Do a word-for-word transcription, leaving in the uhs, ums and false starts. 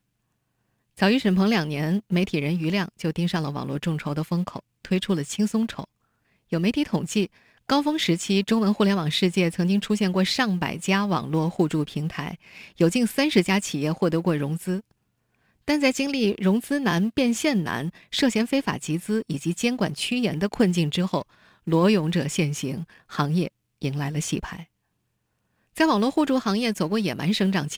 早于沈鹏两年，媒体人余亮就盯上了网络众筹的风口，推出了轻松筹。有媒体统计，高峰时期中文互联网世界曾经出现过上百家网络互助平台，有近三十家企业获得过融资。但在经历融资难、变现难、涉嫌非法集资以及监管趋严的困境之后，裸泳者现形，行业迎来了洗牌。在网络互助行业走过野蛮生长期